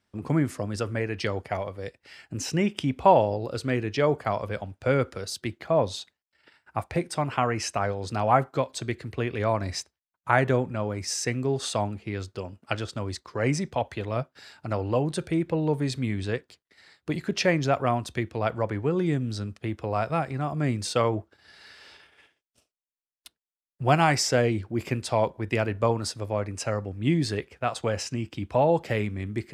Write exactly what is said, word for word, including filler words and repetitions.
I'm coming from is I've made a joke out of it. And Sneaky Paul has made a joke out of it on purpose because I've picked on Harry Styles. Now, I've got to be completely honest. I don't know a single song he has done. I just know he's crazy popular. I know loads of people love his music. But you could change that round to people like Robbie Williams and people like that. You know what I mean? So when I say we can talk with the added bonus of avoiding terrible music, that's where Sneaky Paul came in,